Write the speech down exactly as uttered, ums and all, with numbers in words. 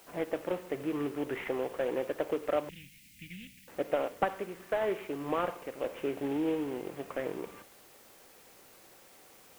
Это просто гимн будущему Украины. Это такой пробой. Это потрясающий маркер вообще изменений в Украине.